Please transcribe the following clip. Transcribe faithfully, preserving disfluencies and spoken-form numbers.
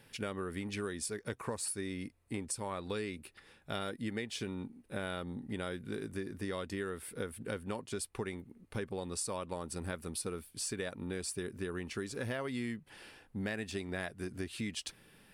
number of injuries across the entire league. Uh, you mentioned, um, you know, the, the, the idea of, of, of not just putting people on the sidelines and have them sort of sit out and nurse their, their injuries. How are you managing that, the, the huge... T-